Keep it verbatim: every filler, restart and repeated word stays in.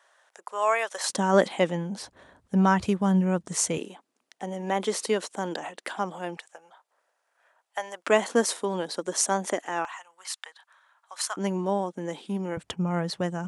The glory of the starlit heavens, the mighty wonder of the sea, and the majesty of thunder had come home to them, and the breathless fullness of the sunset hour had whispered of something more than the humour of tomorrow's weather.